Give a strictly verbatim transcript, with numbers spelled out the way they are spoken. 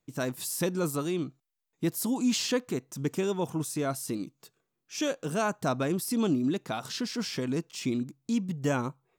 את ההפסד לזרים, יצרו אי שקט בקרב האוכלוסייה הסינית, שראתה בהם סימנים לכך ששושלת צ'ינג איבדה